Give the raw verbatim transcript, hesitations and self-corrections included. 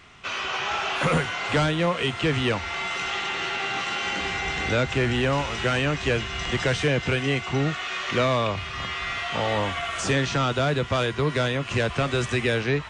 Gagnon et Quevillon. Là, Quevillon, Gagnon qui a décoché un premier coup. Là, on tient le chandail de part et d'autre. Gagnon qui attend de se dégager.